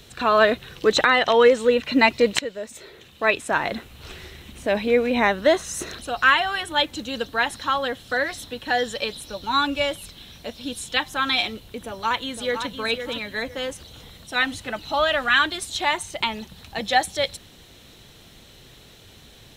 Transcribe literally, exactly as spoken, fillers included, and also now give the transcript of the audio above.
collar, which I always leave connected to this right side. So here we have this. So I always like to do the breast collar first because it's the longest. If he steps on it, and it's a lot easier a lot to break easier than your girth is. So I'm just gonna pull it around his chest and adjust it